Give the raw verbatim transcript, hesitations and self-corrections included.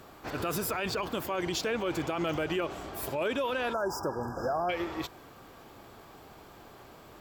Das ist eigentlich auch eine Frage, die ich stellen wollte, Damian, bei dir. Freude oder Erleichterung? Ja, ich